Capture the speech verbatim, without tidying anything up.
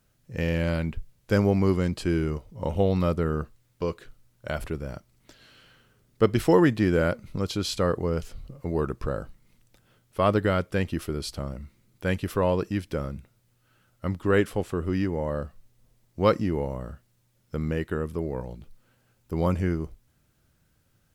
And then we'll move into a whole nother book after that. But before we do that, let's just start with a word of prayer. Father God, thank you for this time. Thank you for all that you've done. I'm grateful for who you are, what you are, the maker of the world, the one who